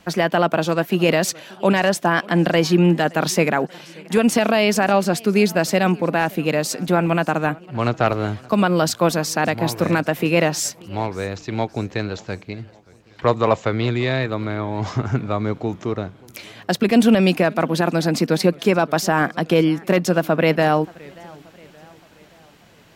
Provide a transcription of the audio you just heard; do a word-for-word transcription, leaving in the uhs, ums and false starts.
trasllat a la presó de Figueres, on ara està en règim de tercer grau. Joan Serra és ara als estudis de SER Empordà a Figueres. Joan, bona tarda. Bona tarda. Com van les coses ara que has tornat a Figueres? Molt bé, estic molt content d'estar aquí. Prop de la família i de la meva cultura. Explica'ns una mica, per posar-nos en situació, què va passar aquell tretze de febrer del...